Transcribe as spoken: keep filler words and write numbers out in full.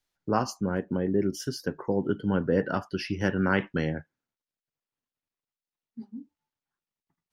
Last night my little sister crawled into my bed after she had a nightmare.